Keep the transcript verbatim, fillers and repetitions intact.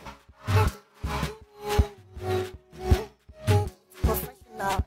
Professional.